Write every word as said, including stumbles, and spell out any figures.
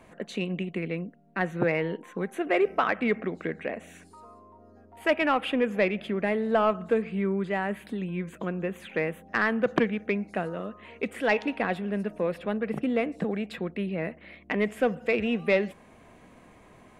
a chain detailing as well. So it's a very party appropriate dress. Second option is very cute. I love the huge ass sleeves on this dress and the pretty pink color. It's slightly casual than the first one, but इसकी length थोड़ी छोटी है and it's a very well